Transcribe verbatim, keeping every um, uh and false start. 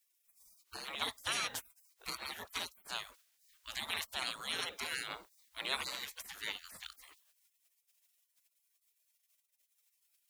You're dead. They'll never get you. Well, they're going to start really down when you have a specific